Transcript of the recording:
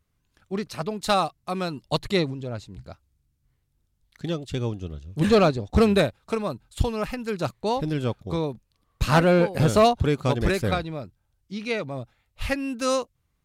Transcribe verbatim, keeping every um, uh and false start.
우리 자동차 하면 어떻게 운전하십니까? 그냥 제가 운전하죠. 운전하죠. 그런데 그러면 손을 핸들 잡고 핸들 잡고 그 발을 네. 해서 브레이크 아니면, 뭐 브레이크 아니면 이게 뭐 핸드